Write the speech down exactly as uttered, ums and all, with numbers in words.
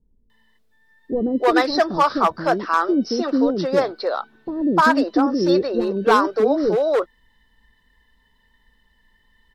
我们生活好课堂幸福志愿者八里庄西里朗读服务